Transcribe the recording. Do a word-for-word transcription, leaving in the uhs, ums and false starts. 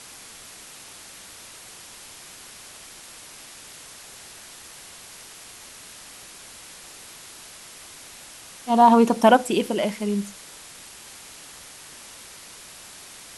يا لهوي، طب طلبتي ايه في الاخر انت؟